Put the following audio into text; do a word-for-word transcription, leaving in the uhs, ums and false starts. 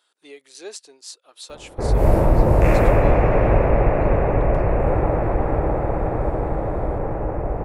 The existence of such facilities